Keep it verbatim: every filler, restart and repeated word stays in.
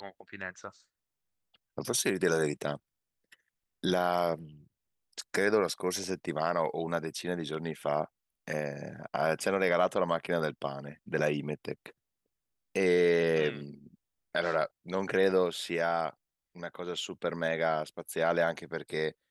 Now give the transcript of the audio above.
con confidenza. Ma posso dirti la verità? La, credo la scorsa settimana o una decina di giorni fa eh, ah, ci hanno regalato la macchina del pane della Imetec. E Mm. mh, allora non credo sia una cosa super mega spaziale, anche perché